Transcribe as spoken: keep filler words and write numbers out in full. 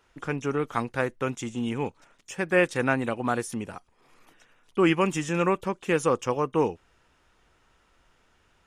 한 주를 강타했던 지진 이후 최대 재난이라고 말했습니다. 또 이번 지진으로 터키에서 적어도